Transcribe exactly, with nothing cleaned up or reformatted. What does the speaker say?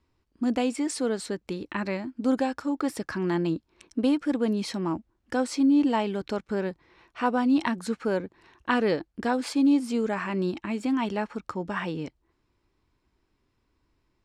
मोदाइजो सरस्वती आरो दुर्गाखौ गोसोखांनानै बे फोरबोनि समाव गावसिनि लाइ लथरफोर, हाबानि आगजुफोर आरो गावसिनि जिउ राहानि आइजें आइलाफोरखौ बाहायो।